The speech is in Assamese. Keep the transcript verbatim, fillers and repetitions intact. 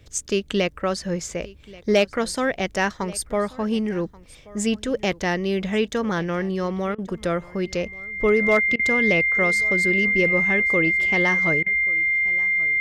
ষ্টিক লেক্ৰছ হৈছে লেক্ৰছৰ এটা সংস্পৰ্শহীন ৰূপ যিটো এটা নিৰ্ধাৰিত মানৰ নিয়মৰ গোটৰ সৈতে পৰিৱৰ্তিত লেক্ৰছ সঁজুলি ব্যৱহাৰ কৰি খেলা হয়।